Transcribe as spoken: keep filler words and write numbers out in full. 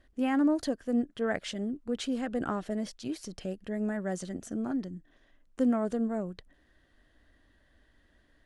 The animal took the direction which he had been oftenest used to take during my residence in London, the northern road.